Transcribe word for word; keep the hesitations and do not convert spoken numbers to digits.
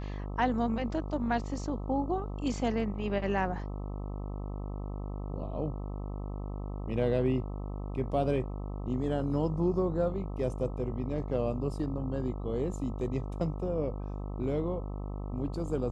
al momento de tomarse su jugo y se le nivelaba. Wow. Mira, Gaby, qué padre. Y mira, no dudo, Gaby, que hasta termine acabando siendo médico, ¿eh? Si tenía tanto, luego muchos de los